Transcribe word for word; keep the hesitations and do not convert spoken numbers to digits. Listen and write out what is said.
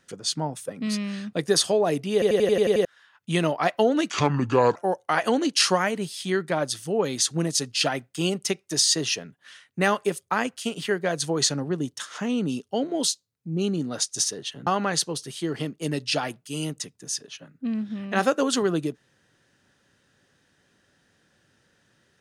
for the small things. Mm. Like this whole idea, you know, I only come to God or I only try to hear God's voice when it's a gigantic decision. Now, if I can't hear God's voice on a really tiny, almost meaningless decision, how am I supposed to hear him in a gigantic decision? Mm-hmm. And I thought that was a really good